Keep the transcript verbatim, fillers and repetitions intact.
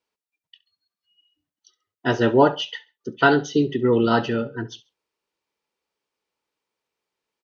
As I watched, the planet seemed to grow larger and smaller.